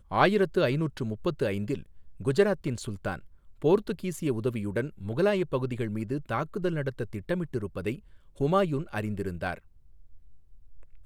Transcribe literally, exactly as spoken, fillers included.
ஆயிரத்து ஐநூற்று முப்பத்து ஐந்தில் குஜராத்தின் சுல்தான் போர்த்துகீசிய உதவியுடன் முகலாயப் பகுதிகள் மீது தாக்குதல் நடத்த திட்டமிட்டிருப்பதை ஹுமாயூன் அறிந்திருந்தார்.